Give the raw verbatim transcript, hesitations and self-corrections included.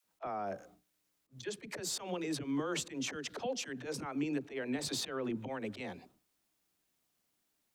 uh, just because someone is immersed in church culture does not mean that they are necessarily born again.